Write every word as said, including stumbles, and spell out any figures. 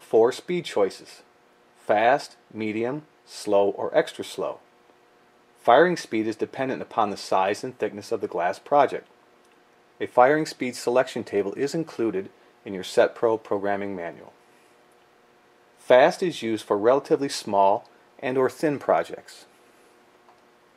four speed choices: fast, medium, slow, or extra slow. Firing speed is dependent upon the size and thickness of the glass project. A firing speed selection table is included in your SetPro programming manual. Fast is used for relatively small and or thin projects.